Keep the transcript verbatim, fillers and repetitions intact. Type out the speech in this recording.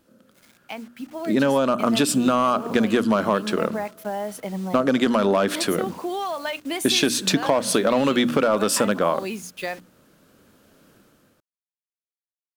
And people were you know what, I'm just not going to give my heart to it. Breakfast, and I'm like, not going to give my life to it. So cool. Like, this it's just too costly. I don't want to be put out of the synagogue.